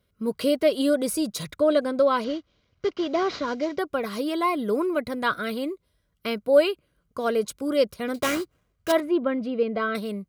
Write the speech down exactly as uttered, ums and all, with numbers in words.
मूंखे त इहो ॾिसी झटिको लॻंदो आहे त केॾा शागिर्द पढ़ाईअ लाइ लोन वठंदा आहिनि ऐं पोइ कॉलेज पूरे थियण ताईं कर्ज़ी बणिजी वेंदा आहिनि।